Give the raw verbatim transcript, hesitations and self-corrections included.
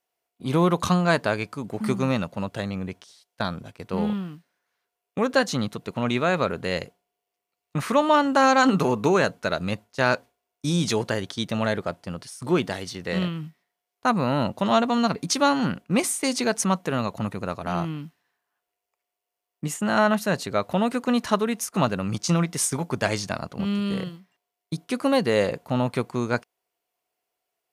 いろいろ考えた挙句ごきょくめのこのタイミングで聴いたんだけど、うん、俺たちにとってこのリバイバルでフロムアンダーランドをどうやったらめっちゃいい状態で聴いてもらえるかっていうのってすごい大事で、うん、多分このアルバムの中で一番メッセージが詰まってるのがこの曲だから、うん、リスナーの人たちがこの曲にたどり着くまでの道のりってすごく大事だなと思ってて、うん、いっきょくめでこの曲が